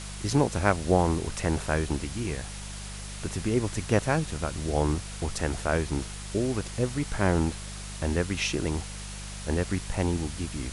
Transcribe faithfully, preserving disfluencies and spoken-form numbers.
is not to have one or ten thousand a year, but to be able to get out of that one or ten thousand all that every pound and every shilling and every penny will give you.